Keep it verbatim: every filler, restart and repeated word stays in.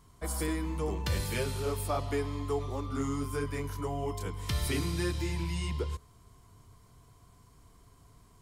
Findung, entwirre Verbindung und löse den Knoten. Finde die Liebe.